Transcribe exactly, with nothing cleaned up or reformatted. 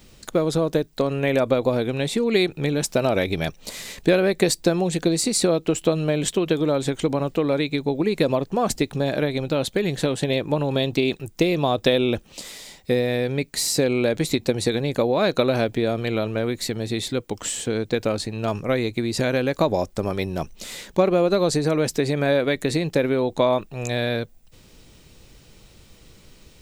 päevasaadet on neljapäev, kahekümnes juuli, millest täna räägime. Peale väikest muusikalist sissejuhatust on meil stuudiokülaliseks lubanud tulla Riigikogu liige Mart Maastik. Me räägime taas Bellingshauseni monumendi teemadel. Miks selle püstitamisega nii kaua aega läheb ja millal me võiksime siis lõpuks teda sinna Raiekivis äärele ka vaatama minna. Paar päeva tagasi salvestasime väikese intervjuu ka